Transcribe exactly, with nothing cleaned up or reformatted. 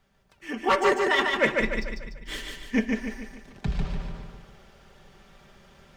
What just happened?